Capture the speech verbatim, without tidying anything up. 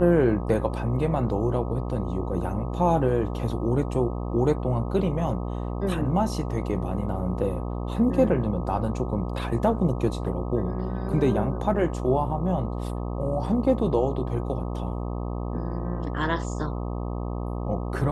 를 내가 반 개만 넣으라고 했던 이유가 양파를 계속 오랫쪽, 오랫동안 끓이면 음, 단맛이 되게 많이 나는데 한 개를 음, 넣으면 나는 조금 달다고 느껴지더라고. 근데 양파를 음, 좋아하면 어, 한 개도 넣어도 될 것 같아. 음, 알았어. 어, 그럼